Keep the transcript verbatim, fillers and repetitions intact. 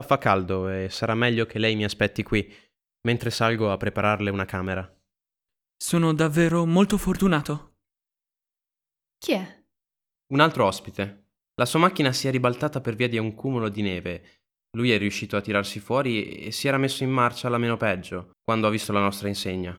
Fa caldo e sarà meglio che lei mi aspetti qui, mentre salgo a prepararle una camera. Sono davvero molto fortunato. Chi è? Un altro ospite. La sua macchina si è ribaltata per via di un cumulo di neve. Lui è riuscito a tirarsi fuori e si era messo in marcia alla meno peggio, quando ha visto la nostra insegna.